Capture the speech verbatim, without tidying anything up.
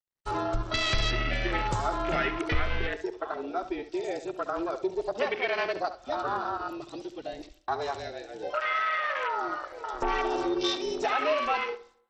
ऐसे पटाऊंगा बेटे, ऐसे पटाऊंगा तुमको सबसे बिक रहना मेरे साथ। हम भी पटाएंगे। आ गए आ गए आ गए जाने मत